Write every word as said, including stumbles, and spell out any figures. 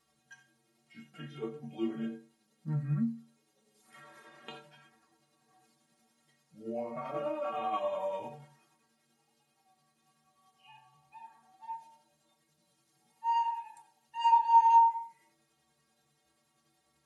She picks it up and blew in it. Mm-hmm. Wow.